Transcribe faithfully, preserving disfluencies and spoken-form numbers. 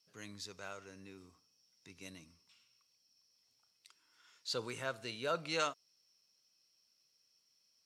brings about a new beginning. So we have the yajna